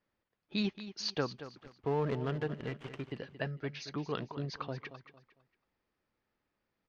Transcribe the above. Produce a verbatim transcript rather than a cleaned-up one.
Heath Stubbs, born in London and educated at Bembridge School and Queen's College, Oxford.